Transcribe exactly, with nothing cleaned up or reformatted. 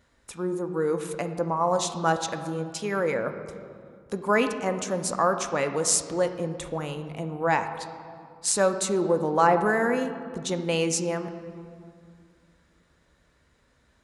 through the roof and demolished much of the interior. The great entrance archway was split in twain and wrecked. So too were the library, the gymnasium,